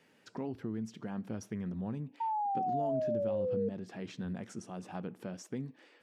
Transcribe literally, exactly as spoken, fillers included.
scroll through Instagram first thing in the morning, but long to develop a meditation and exercise habit first thing.